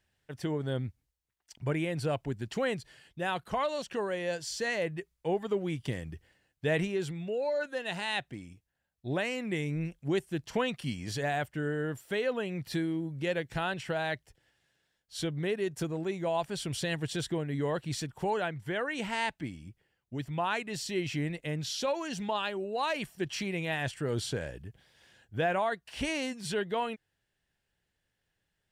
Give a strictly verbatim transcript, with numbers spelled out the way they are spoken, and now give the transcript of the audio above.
two of them, but he ends up with the Twins. Now, Carlos Correa said over the weekend that he is more than happy landing with the Twinkies after failing to get a contract submitted to the league office from San Francisco and New York. He said, quote, "I'm very happy with my decision, and so is my wife," the cheating Astro said, "that our kids are going